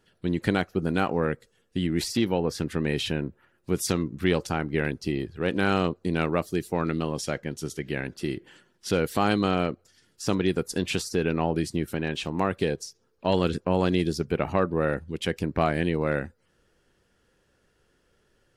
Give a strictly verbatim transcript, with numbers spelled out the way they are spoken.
when you connect with the network, that you receive all this information with some real-time guarantees. Right now, you know, roughly four hundred milliseconds is the guarantee. So if I'm a, somebody that's interested in all these new financial markets, all, it, all I need is a bit of hardware, which I can buy anywhere.